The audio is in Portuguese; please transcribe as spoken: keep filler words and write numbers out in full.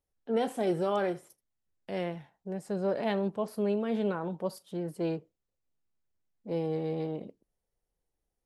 Nessas horas, é, nessas horas, é, não posso nem imaginar, não posso dizer. É,